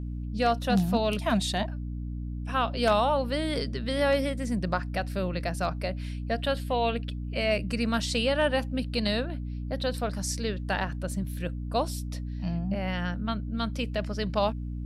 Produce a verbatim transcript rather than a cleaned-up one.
Jag tror att mm, folk... Kanske. Ja, och vi, vi har ju hittills inte backat för olika saker. Jag tror att folk eh, grimaserar rätt mycket nu. Jag tror att folk har slutat äta sin frukost. Mm. Eh, man, man tittar på sin partner.